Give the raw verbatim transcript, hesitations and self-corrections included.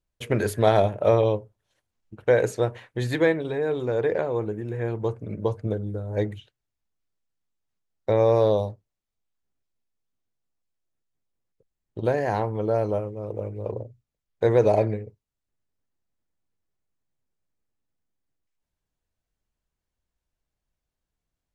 مش من اسمها اه. كفايه اسمها. مش دي باين اللي هي الرئه، ولا دي اللي هي بطن بطن العجل؟ اه. لا يا عم، لا لا لا لا لا لا. ابعد عني.